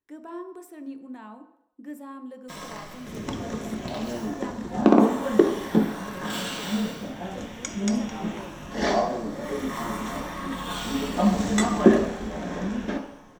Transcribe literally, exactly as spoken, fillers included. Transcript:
गोबां बोसोरनि उनाव गोजाम लोगोफोरा जोंजों लोगोसे